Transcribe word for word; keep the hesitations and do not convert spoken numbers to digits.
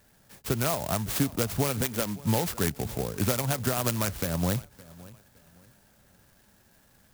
So no, I'm super, that's one of the things I'm most grateful for, is I don't have drama in my family.